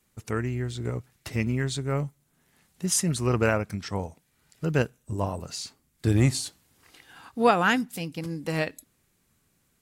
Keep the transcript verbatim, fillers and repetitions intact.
thirty years ago, ten years ago. This seems a little bit out of control, a little bit lawless. Denise? Well, I'm thinking that